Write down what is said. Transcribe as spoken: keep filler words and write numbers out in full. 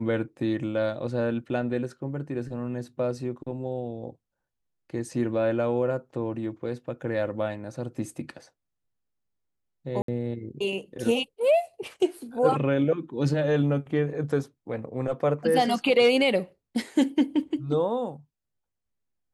convertirla, o sea, el plan de él es convertir eso en un espacio como que sirva de laboratorio, pues, para crear vainas artísticas. Eh, Eh, er- ¿Qué? es What? re loco, o sea, él no quiere, entonces, bueno, una parte O de sea, eso no es quiere como, dinero. no,